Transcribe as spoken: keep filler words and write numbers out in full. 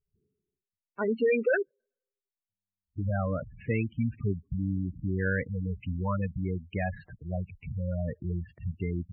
I'm doing good. Well, thank you for being here, and if you want to be a guest like Tara is today,